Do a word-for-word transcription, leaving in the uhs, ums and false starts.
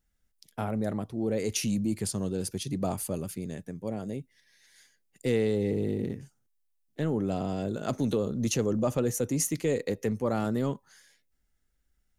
armi, armature e cibi, che sono delle specie di buff alla fine temporanei. E, e nulla, appunto, dicevo, il buff alle statistiche è temporaneo